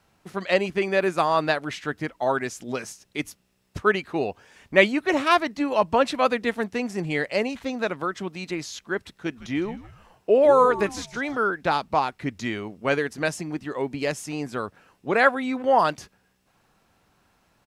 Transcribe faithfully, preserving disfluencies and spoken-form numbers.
from anything that is on that restricted artist list. It's pretty cool. Now, you could have it do a bunch of other different things in here. Anything that a virtual D J script could do or that streamer dot bot could do, whether it's messing with your O B S scenes or whatever you want,